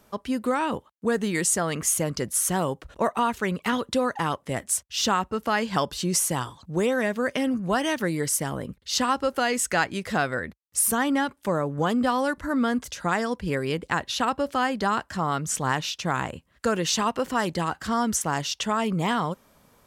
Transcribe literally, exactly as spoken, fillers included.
help you grow. Whether you're selling scented soap or offering outdoor outfits, Shopify helps you sell. Wherever and whatever you're selling, Shopify's got you covered. Sign up for a one dollar per month trial period at shopify.com slash try. Go to shopify.com slash try now.